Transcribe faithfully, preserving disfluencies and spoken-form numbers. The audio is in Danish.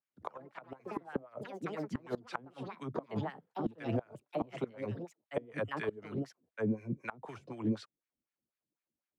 udkommer i den her afsløring af, at øh, en narkosmuglings